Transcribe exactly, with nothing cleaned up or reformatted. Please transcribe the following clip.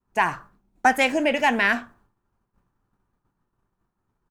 จ้ะป้าเจขึ้นไปด้วยกันไหม